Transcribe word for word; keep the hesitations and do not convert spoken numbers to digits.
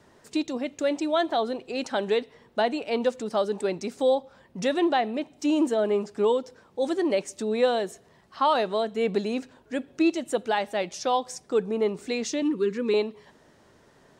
to hit twenty-one thousand eight hundred by the end of two thousand twenty-four, driven by mid-teens earnings growth over the next two years. However, they believe repeated supply-side shocks could mean inflation will remain